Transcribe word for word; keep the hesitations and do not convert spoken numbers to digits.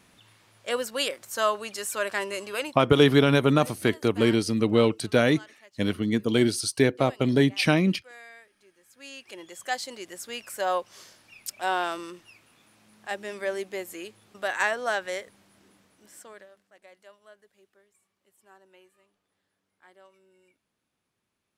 it was weird. So we just sort of kind of didn't do anything. I believe we don't have enough effective leaders in the world today. And if we can get the leaders to step up and lead change. Do this week and a discussion, do this week. So um, I've been really busy, but I love it, sort of. Like, I don't love the papers. It's not amazing. I don't